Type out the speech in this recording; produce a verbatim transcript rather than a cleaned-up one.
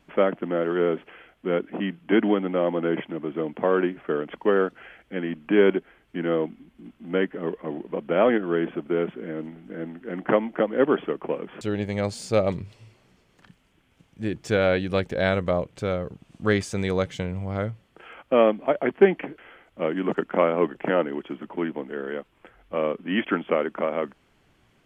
The fact of the matter is that he did win the nomination of his own party, fair and square, and he did, you know, make a, a, a valiant race of this and, and, and come come ever so close. Is there anything else um, that uh, you'd like to add about uh, race and the election in Ohio? Um, I, I think uh, you look at Cuyahoga County, which is the Cleveland area. Uh, the eastern side of Cuyahoga